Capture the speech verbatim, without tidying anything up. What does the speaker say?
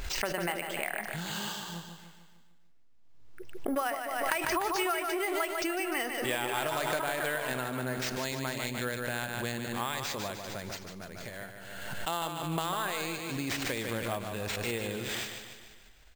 for the Medicare. What? I told you I didn't like doing this. Yeah, I don't like that either, and I'm going to explain my anger at that when I select things for the Medicare. Um, my least favorite of this is